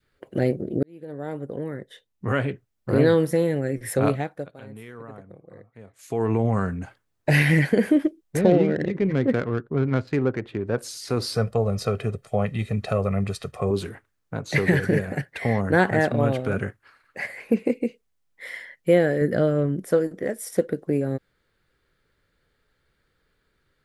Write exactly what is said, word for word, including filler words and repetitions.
Like, what are you gonna rhyme with orange? Right. Right. You know what I'm saying? Like, so uh, we have to find a near rhyme. Uh, yeah, forlorn. Yeah, you, you can make that work. Well, now, see, look at you. That's so simple and so to the point. You can tell that I'm just a poser. That's so good. Yeah, torn. Not That's at much all. better. Yeah, it, um, so that's typically um